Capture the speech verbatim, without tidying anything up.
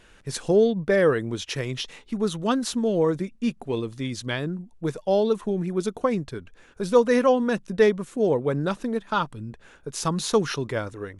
His whole bearing was changed. He was once more the equal of these men, with all of whom he was acquainted, as though they had all met the day before, when nothing had happened, at some social gathering.